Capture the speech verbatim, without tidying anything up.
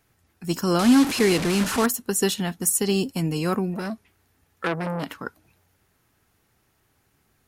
The colonial period reinforced the position of the city in the Yoruba urban network.